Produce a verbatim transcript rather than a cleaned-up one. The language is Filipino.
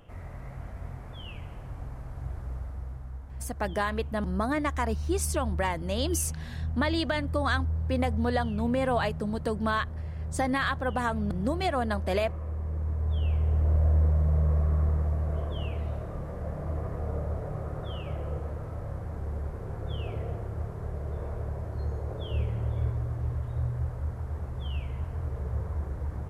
Sa paggamit ng mga nakarehistrong brand names, maliban kung ang pinagmulang numero ay tumutugma sa naaprobahang numero ng telepono.